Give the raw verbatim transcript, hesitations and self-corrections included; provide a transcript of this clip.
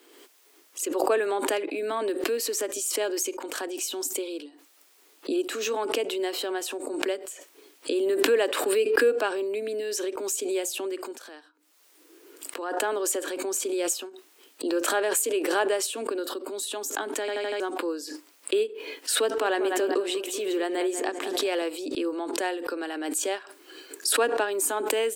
C'est pourquoi le mental humain ne peut se satisfaire de ces contradictions stériles. Il est toujours en quête d'une affirmation complète, et il ne peut la trouver que par une lumineuse réconciliation des contraires. Pour atteindre cette réconciliation, il doit traverser les gradations que notre conscience intérieure impose, et, soit par la méthode objective de l'analyse appliquée à la vie et au mental comme à la matière, soit par une synthèse